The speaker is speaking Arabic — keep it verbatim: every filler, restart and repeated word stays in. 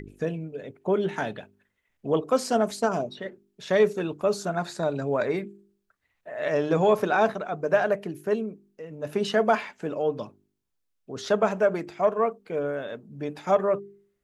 فيلم كل حاجة. والقصة نفسها شا- شايف القصة نفسها اللي هو ايه، اللي هو في الاخر بدأ لك الفيلم ان في شبح في الأوضة، والشبح ده بيتحرك آه، بيتحرك